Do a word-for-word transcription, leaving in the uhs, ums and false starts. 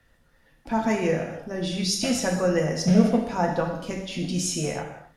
Par ailleurs, la justice angolaise n'ouvre pas d'enquête judiciaire.